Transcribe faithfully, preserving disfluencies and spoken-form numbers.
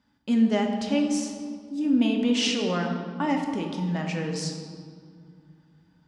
In that case, you may be sure I have taken measures.